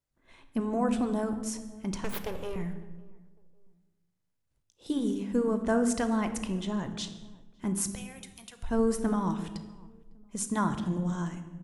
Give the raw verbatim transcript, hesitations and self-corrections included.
immortal notes and Tuscan air. He who of those delights can judge, and spare to interpose them oft, is not unwise.